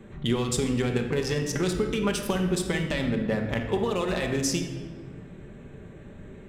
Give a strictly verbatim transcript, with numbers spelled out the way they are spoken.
You also enjoy their presence. It was pretty much fun to spend time with them, and overall I will see